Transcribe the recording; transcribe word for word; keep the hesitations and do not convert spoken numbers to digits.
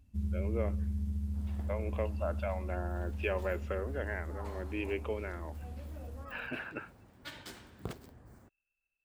Đúng rồi. Không không sợ chồng là chiều về sớm chẳng hạn, xong rồi đi với cô nào.